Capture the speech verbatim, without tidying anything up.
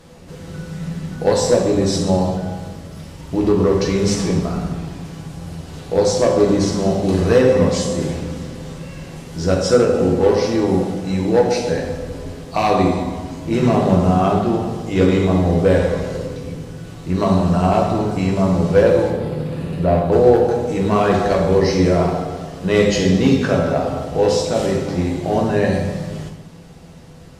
Oslabili smo u dobročinstvima, oslabili smo u revnosti za crkvu Božju i uopšte, ali imamo nadu jer imamo veru. Imamo nadu i imamo veru da Bog i Majka Božja neće nikada ostaviti one